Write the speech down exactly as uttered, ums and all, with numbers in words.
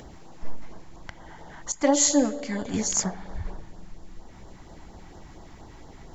страшилки алиса